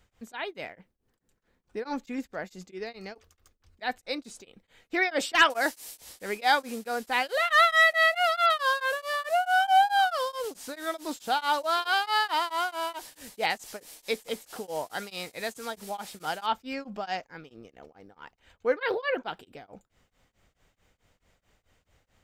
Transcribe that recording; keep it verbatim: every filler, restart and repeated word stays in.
inside there. They don't have toothbrushes, do they? Nope. That's interesting. Here we have a shower. There we go. We can go inside. Little shower. Yes, but it's it's cool. I mean, it doesn't like wash mud off you, but I mean, you know, why not? Where'd my water bucket go?